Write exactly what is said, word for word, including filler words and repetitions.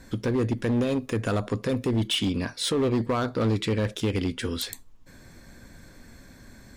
tuttavia dipendente dalla potente vicina solo riguardo alle gerarchie religiose.